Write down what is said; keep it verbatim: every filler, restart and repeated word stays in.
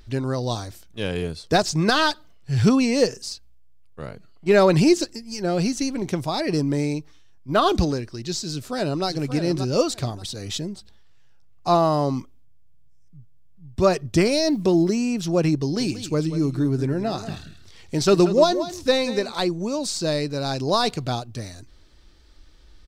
in real life. Yeah, he is. That's not who he is. Right. You know, and he's, you know, he's even confided in me non-politically, just as a friend. I'm not going to get into those conversations. Um, but Dan believes what he believes, whether you agree with it or not. And so the one thing that I will say that I like about Dan